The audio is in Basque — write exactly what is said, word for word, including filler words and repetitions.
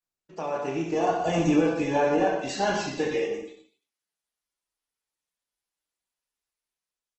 Eta bat egitea hain dibertigarria izan zitekeenik.